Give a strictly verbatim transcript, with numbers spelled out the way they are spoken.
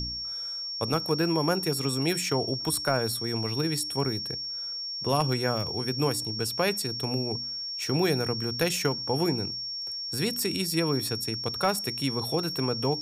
Однак в один момент я зрозумів, що упускаю свою можливість творити. Благо я у відносній безпеці, тому чому я не роблю те, що повинен? Звідси і з'явився цей подкаст, який виходитиме до